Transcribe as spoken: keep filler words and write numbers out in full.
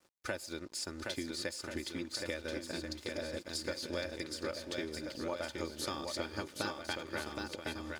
presidents and the two secretaries to meet together and uh, discuss where things are up to and what our hopes are. So I have that background.